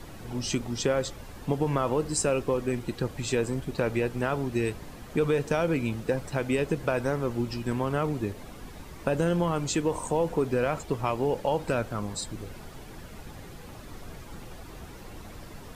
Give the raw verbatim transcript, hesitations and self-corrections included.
گوشه گوشهش ما با موادی سر کار داریم که تا پیش از این تو طبیعت نبوده، یا بهتر بگیم در طبیعت بدن و وجود ما نبوده. بدن ما همیشه با خاک و درخت و هوا و آب در تماس بوده.